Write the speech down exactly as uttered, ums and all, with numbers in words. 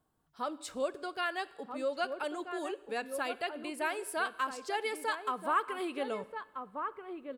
हम छोट दोकानक उपयोगक अनुकूल वेबसाइटक डिजाइनसँ आश्चर्यसँ अवाक रहि गेलहुँ।